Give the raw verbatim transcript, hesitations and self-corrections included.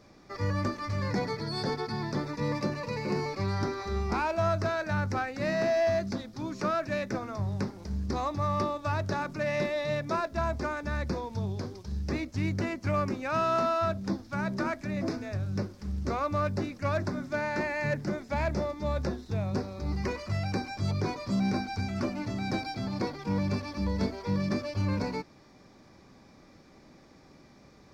Alors de Lafayette, c'est pour changer ton nom. Comment on va t'appeler, Madame Canagomo? Petite et trop mignonne pour faire ta criminelle. Comment tu crois que je peux faire, je peux faire mon mot de sol.